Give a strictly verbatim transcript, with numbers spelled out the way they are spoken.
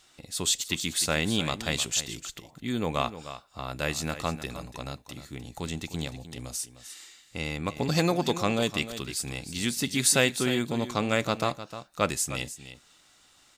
組織的負債にまあ対処していくというのが大事な観点なのかなっていうふうに個人的には思っています。えーまあ、この辺のことを考えていくとですね、技術的負債というこの考え方がですね、